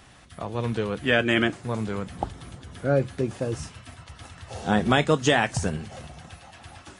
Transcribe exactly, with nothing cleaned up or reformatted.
I'll let him do it. Yeah, name it. Let him do it. All right, Big Fez. All right, Michael Jackson.